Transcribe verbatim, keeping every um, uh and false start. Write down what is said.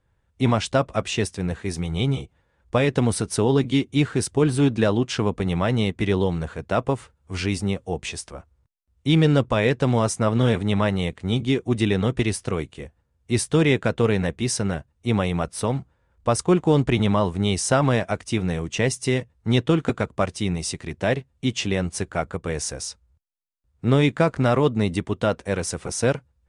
и масштаб общественных изменений, поэтому социологи их используют для лучшего понимания переломных этапов в жизни общества. Именно поэтому основное внимание книги уделено перестройке, история которой написана и моим отцом, поскольку он принимал в ней самое активное участие не только как партийный секретарь и член ЦК КПСС, но и как народный депутат эр эс эф эс эр,